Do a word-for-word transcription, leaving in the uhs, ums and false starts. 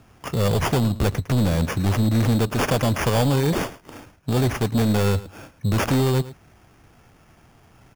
uh, op verschillende plekken toeneemt. Dus in die zin dat de stad aan het veranderen is, wellicht wat minder bestuurlijk,